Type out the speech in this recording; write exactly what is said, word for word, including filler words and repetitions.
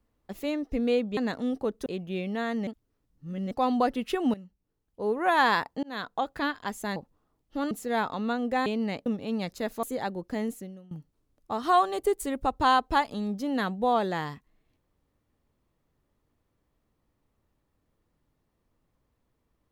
Afe mpem ebien na nkoto aduonu anan mu ne kɔmbɔtwetwe mu no, owura a na ɔka Asante ho ntere a ɔman Ghana na etum anya kyɛfa si agokansi no mu. Ɔhaw ne titiri papaapa ngyina bɔɔlo a